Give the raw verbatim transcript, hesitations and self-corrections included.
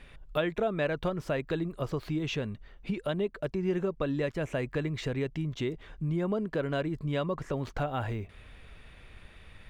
Ultra marathon cycling association ही अनेक अतिदीर्घ पल्ल्याच्या cycling शर्यतींचे नियमन करणारी नियामक संस्था आहे.